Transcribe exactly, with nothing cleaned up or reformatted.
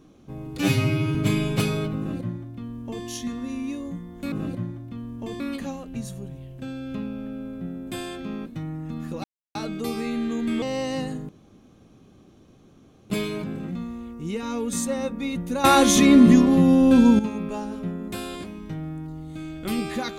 Oči liju kao izvori, hladovinu me, ja u sebi tražim ljubav.